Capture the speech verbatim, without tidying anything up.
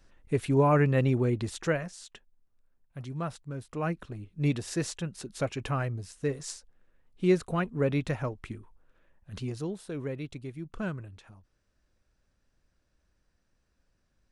If you are in any way distressed, and you must most likely need assistance at such a time as this, he is quite ready to help you, and he is also ready to give you permanent help.